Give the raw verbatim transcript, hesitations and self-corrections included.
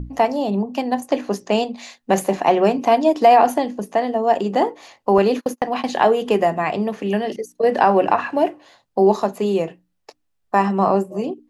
تانية، يعني ممكن نفس الفستان بس في ألوان تانية تلاقي أصلا الفستان اللي هو ايه ده، هو ليه الفستان وحش قوي كده مع انه في اللون الأسود أو الأحمر هو خطير. فاهمة قصدي؟